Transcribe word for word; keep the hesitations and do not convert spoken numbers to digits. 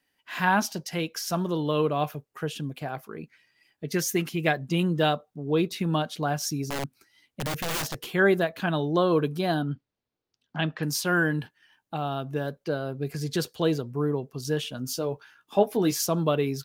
has to take some of the load off of Christian McCaffrey. I just think he got dinged up way too much last season. And if he has to carry that kind of load again, I'm concerned uh, that uh, because he just plays a brutal position. So hopefully somebody's